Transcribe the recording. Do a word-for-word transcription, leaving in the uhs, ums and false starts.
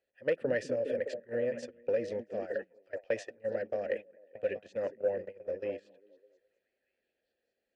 I make for myself an experience of blazing fire. I place it near my body, but it does not warm me in the least.